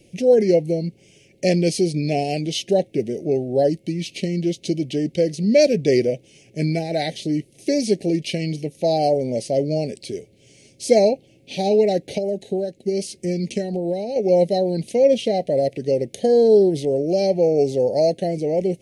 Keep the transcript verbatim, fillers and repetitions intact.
majority of them, and this is non-destructive. It will write these changes to the JPEG's metadata and not actually physically change the file unless I want it to. So, how would I color correct this in Camera Raw? Well, if I were in Photoshop, I'd have to go to curves or levels or all kinds of other